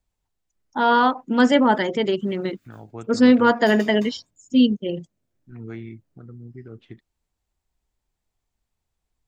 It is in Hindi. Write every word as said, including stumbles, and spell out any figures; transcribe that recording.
आ, मजे बहुत आए थे देखने में। ना वो तो उसमें भी मतलब बहुत तगड़े तगड़े सीन थे। वही मतलब मूवी तो अच्छी थी।